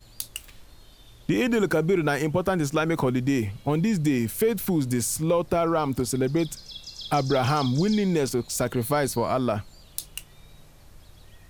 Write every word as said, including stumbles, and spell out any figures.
The Eid al-Kabir na important Islamic holiday. On this day, faithfuls dey slaughter ram to celebrate Abraham willingness to sacrifice for Allah.